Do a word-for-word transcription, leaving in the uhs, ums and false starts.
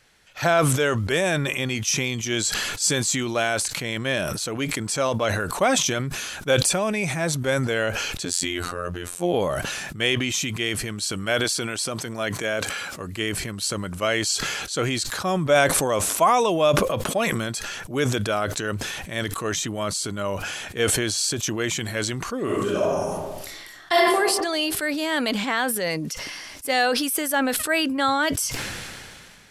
Have there been any changes since you last came in? So we can tell by her question that Tony has been there to see her before. Maybe she gave him some medicine or something like that, or gave him some advice. So he's come back for a follow-up appointment with the doctor. And of course, she wants to know if his situation has improved at all. Unfortunately for him, it hasn't. So he says, I'm afraid not.